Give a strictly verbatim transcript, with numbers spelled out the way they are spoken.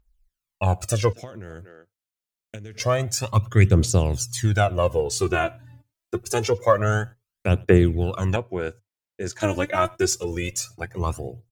a potential partner, and they're trying to upgrade themselves to that level so that the potential partner that they will end up with is kind of like at this elite like level.